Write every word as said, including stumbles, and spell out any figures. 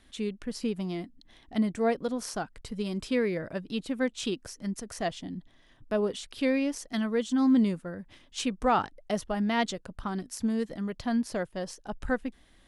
Jude perceiving it, an adroit little suck to the interior of each of her cheeks in succession, by which curious and original maneuver she brought, as by magic upon its smooth and rotund surface, a perfect